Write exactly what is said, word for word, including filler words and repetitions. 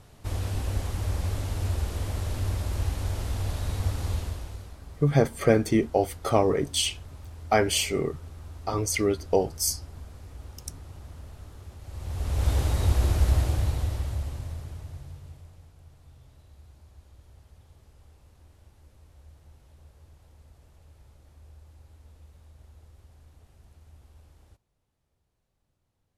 "You have plenty of courage, I'm sure," answered Oates.